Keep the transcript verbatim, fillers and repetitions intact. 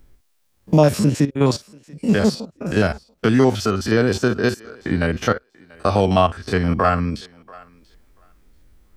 My facility, yours. Yes, yeah. But your facility, and it's, it's you know, the whole marketing and brand